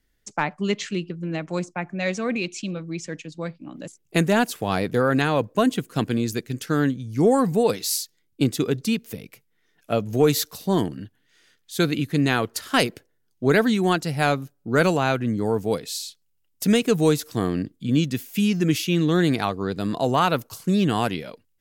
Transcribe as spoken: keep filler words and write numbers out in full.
back, literally give them their voice back. And there's already a team of researchers working on this. And that's why there are now a bunch of companies that can turn your voice into a deepfake, a voice clone, so that you can now type whatever you want to have read aloud in your voice. To make a voice clone, you need to feed the machine learning algorithm a lot of clean audio.